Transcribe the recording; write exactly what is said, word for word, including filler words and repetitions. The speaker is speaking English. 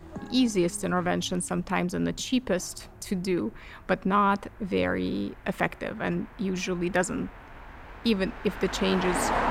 easiest intervention sometimes and the cheapest to do, but not very effective, and usually doesn't, even if the changes